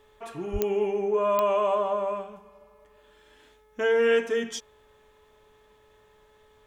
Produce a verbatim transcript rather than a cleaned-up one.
tua et